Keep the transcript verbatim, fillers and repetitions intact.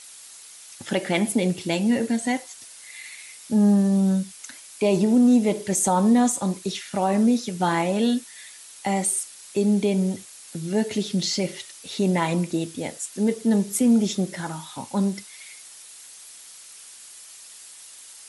Frequenzen in Klänge übersetzt. Der Juni wird besonders und ich freue mich, weil es in den wirklichen Shift hineingeht jetzt mit einem ziemlichen Karacho. Und